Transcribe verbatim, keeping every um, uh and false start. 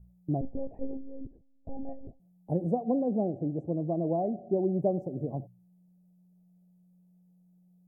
May God heal you. Amen. And it was like one of those moments where you just want to run away. You know, when you've done something, you think,